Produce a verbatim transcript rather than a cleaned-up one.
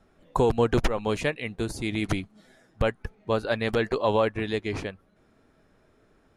Como to promotion into Serie B, but was unable to avoid relegation.